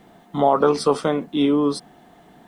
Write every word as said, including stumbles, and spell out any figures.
Models often use